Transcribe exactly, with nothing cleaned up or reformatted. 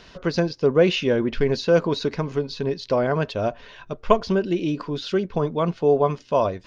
represents the ratio between a circle's circumference and its diameter, approximately equals three point one four one five.